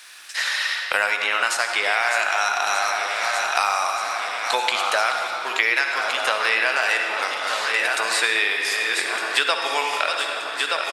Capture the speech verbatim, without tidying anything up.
Ahora vinieron a saquear, a, a, a conquistar, porque eran conquistadores, era la época. Entonces, yo tampoco, yo tampoco